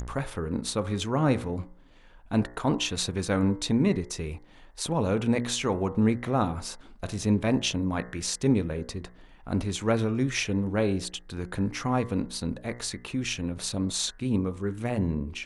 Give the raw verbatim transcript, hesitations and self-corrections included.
preference of his rival, and, conscious of his own timidity, swallowed an extraordinary glass, that his invention might be stimulated, and his resolution raised to the contrivance and execution of some scheme of revenge.